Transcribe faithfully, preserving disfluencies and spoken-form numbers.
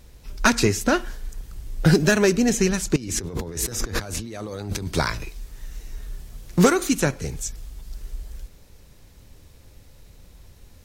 acesta, dar mai bine să-i las pe ei să vă povestească hazlia lor întâmplare. Vă rog, fiți atenți.